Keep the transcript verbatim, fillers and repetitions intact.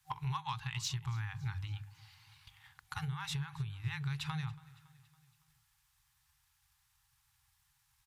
我跑脱一千一百万外地人。搿侬也想想看，现在搿腔调。